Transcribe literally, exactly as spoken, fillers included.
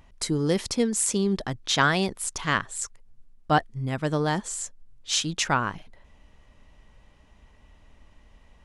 To lift him seemed a giant's task, but nevertheless, she tried.